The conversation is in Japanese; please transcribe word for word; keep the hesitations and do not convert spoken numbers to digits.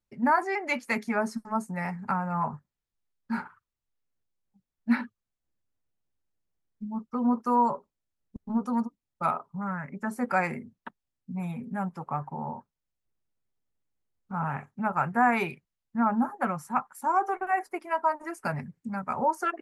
馴染んできた気はしますね。あの、もともと、もともとか、はい、いた世界になんとかこう、はい、なんか第、な、なんだろう、サ、サードライフ的な感じですかね。なんか、オーストラリ